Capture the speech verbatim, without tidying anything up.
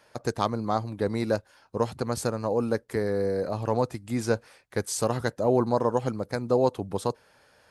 قعدت اتعامل معاهم جميله. رحت مثلا اقول لك آه، اهرامات الجيزه، كانت الصراحه كانت اول مره اروح المكان دوت واتبسطت